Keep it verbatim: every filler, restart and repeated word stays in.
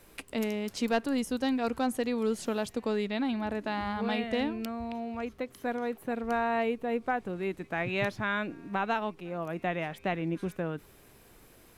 E, txibatu dizuten gaurkoan zeri buruz solastuko direna, Aimar eta Maite? Bueno, Maitek zerbait zerbait aipatu dit, eta egia esan badagokio baita ere asteari nik uste dut.